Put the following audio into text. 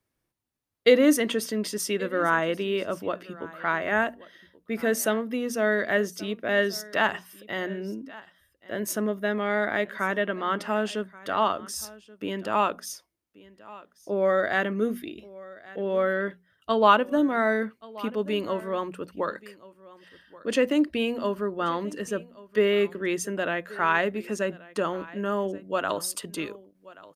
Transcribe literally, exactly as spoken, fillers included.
It is interesting to see the variety of what people cry at, because some of these are as deep as death, and then some of them are, "I cried at a montage of dogs being dogs." Or at a movie, or a lot of them are people being overwhelmed with work, which I think being overwhelmed is a big reason that I cry because I don't know what else to do.